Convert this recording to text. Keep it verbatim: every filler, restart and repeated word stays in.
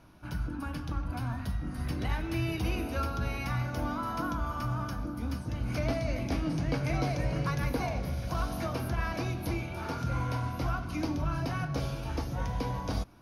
Let me live the way I want. You say hey, you say hey, and I say fuck society, fuck you all up.